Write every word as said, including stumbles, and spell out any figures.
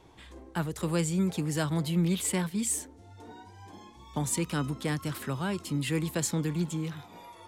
À votre voisine qui vous a rendu mille services? Pensez qu'un bouquet Interflora est une jolie façon de lui dire.